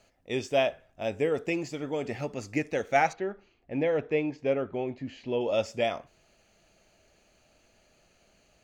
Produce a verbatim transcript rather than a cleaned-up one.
is that uh, there are things that are going to help us get there faster, and there are things that are going to slow us down.